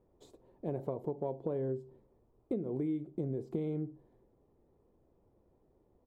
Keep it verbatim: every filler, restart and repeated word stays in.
N F L football players in the league in this game.